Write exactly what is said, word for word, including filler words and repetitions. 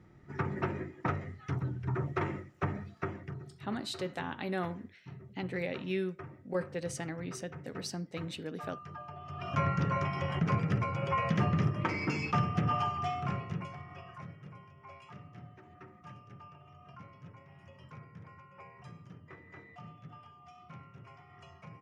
How much did that, I know, Andrea, you worked at a center where you said there were some things you really felt.